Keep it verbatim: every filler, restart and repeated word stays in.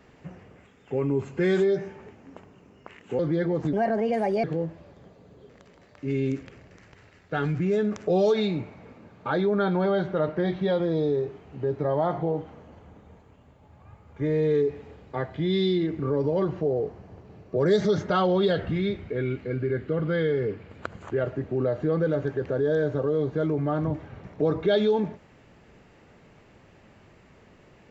Con ustedes, con Diego Rodríguez Vallejo. Y también hoy hay una nueva estrategia de, de trabajo que aquí Rodolfo, por eso está hoy aquí el, el director de, de articulación de la Secretaría de Desarrollo Social Humano, porque hay un